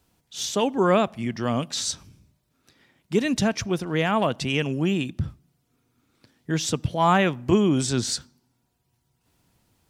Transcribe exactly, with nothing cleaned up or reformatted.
Sober up, you drunks. Get in touch with reality and weep. Your supply of booze is